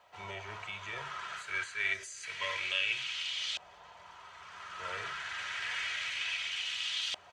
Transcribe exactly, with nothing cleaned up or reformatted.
Major कीजिए, so say it's about nine, right?